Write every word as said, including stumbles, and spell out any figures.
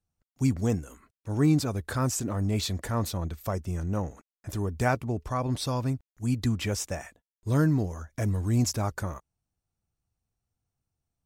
We win them. Marines are the constant our nation counts on to fight the unknown. And through adaptable problem solving, we do just that. Learn more at marines dot com.